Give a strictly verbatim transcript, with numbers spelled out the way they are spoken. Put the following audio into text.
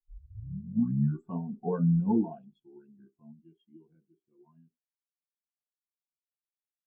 ring your phone, or no lines will ring your phone, just so you'll have this Alliance